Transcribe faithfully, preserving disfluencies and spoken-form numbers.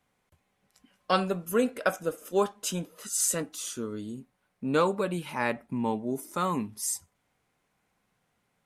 On the brink of the fourteenth century, nobody had mobile phones.